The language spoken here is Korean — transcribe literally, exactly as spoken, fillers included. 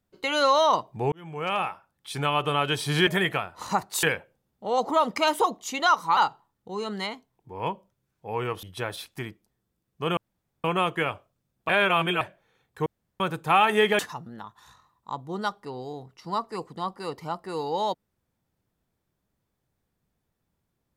때려요. 뭐긴 뭐야. 지나가던 아저씨일 테니까. 하치. 어 그럼 계속 지나가. 어이없네. 뭐? 어이없어. 이 자식들이. 너네 어느 학교야? 에라밀라. 교수한테 다 얘기할. 참나. 아 뭔 학교? 중학교, 고등학교, 대학교.